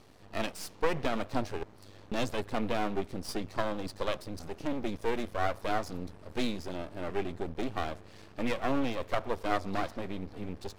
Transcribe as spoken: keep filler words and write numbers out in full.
and it spread down the country. And as they've come down, we can see colonies collapsing. So there can be thirty-five thousand bees in a, in a really good beehive, and yet only a couple of thousand mites, maybe even, even just